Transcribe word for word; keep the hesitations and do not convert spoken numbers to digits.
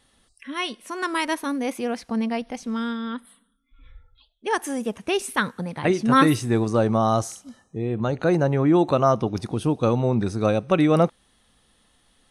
はい、そんな前田さんです。よろしくお願いいたします。では続いて立石さんお願いします。はい、立石でございます。えー、毎回何を言おうかなと自己紹介を思うんですが、やっぱり言わなく